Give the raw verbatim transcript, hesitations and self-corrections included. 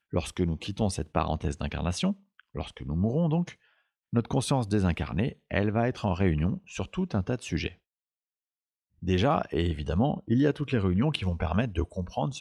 Lorsque nous quittons cette parenthèse d'incarnation, lorsque nous mourrons donc, notre conscience désincarnée, elle va être en réunion sur tout un tas de sujets. Déjà, et évidemment, il y a toutes les réunions qui vont permettre de comprendre ce